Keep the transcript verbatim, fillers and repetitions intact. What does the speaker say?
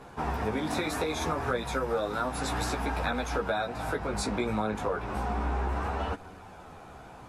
The military station operator will announce a specific amateur band frequency being monitored.